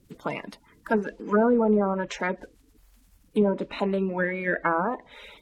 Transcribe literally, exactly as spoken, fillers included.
planned. Because really when you're on a trip, you know, depending where you're at,